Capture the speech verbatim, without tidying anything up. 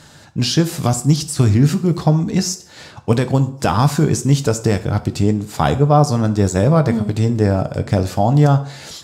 ein Schiff, was nicht zur Hilfe gekommen ist. Und der Grund dafür ist nicht, dass der Kapitän feige war, sondern der selber, der Kapitän der California,